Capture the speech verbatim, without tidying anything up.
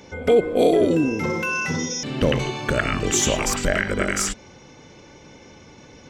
Oh, oh. Tocando só as pedras.